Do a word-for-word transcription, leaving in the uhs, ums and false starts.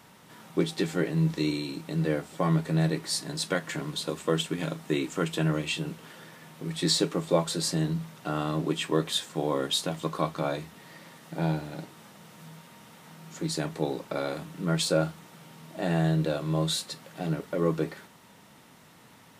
which differ in the in their pharmacokinetics and spectrum. So first we have the first generation, which is ciprofloxacin, uh, which works for staphylococci, uh, for example, uh, MRSA, and uh, most anaerobic